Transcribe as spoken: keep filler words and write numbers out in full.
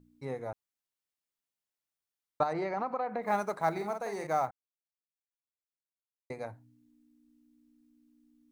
आइएगा। आइएगा ना पराठे खाने, तो खाली मत आइएगा।